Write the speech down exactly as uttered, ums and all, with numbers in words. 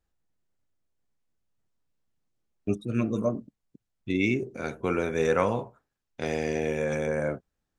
Il turno domanda- Sì, eh, quello è vero. Eh,